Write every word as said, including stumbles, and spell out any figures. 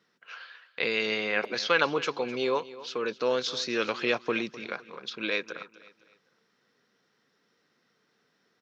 Eh, resuena mucho conmigo, sobre todo en sus ideologías políticas, ¿no? En su letra.